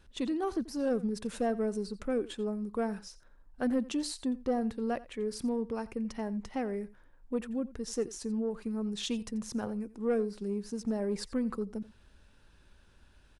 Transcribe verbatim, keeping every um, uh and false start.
She did not observe Mister Fairbrother's approach along the grass, and had just stooped down to lecture a small black and tan terrier, which would persist in walking on the sheet and smelling at the rose leaves as Mary sprinkled them.